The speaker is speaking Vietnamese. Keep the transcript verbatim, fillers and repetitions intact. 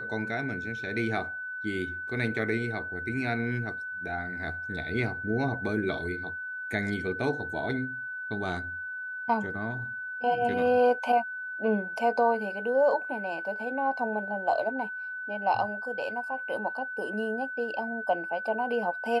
con cái mình sẽ sẽ đi học gì, có nên cho đi học về tiếng Anh, học đàn, học nhảy, học múa, học bơi lội, học càng nhiều càng tốt, học võ không bà, Không. cho nó Ê, cho nó theo ừ, theo tôi thì cái đứa út này nè, tôi thấy nó thông minh lanh lợi lắm này, nên là ông cứ để nó phát triển một cách tự nhiên nhất đi, ông không cần phải cho nó đi học thêm.